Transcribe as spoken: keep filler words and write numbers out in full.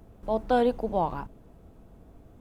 โปสเตอร์ที่กูบอกอะ